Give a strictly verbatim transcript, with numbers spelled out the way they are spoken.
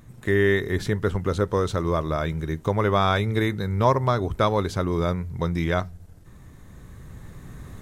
que eh, siempre es un placer poder saludarla, Ingrid. ¿Cómo le va, Ingrid? Norma, Gustavo le saludan. Buen día.